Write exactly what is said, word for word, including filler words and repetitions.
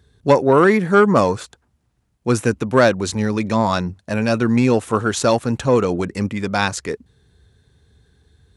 What worried her most was that the bread was nearly gone, and another meal for herself and Toto would empty the basket.